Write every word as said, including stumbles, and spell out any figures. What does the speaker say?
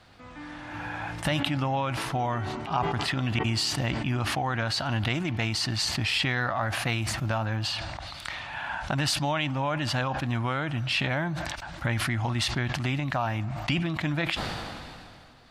Thank you, Lord, for opportunities that you afford us on a daily basis to share our faith with others. And this morning, Lord, as I open your word and share, pray for your Holy Spirit to lead and guide, deepen conviction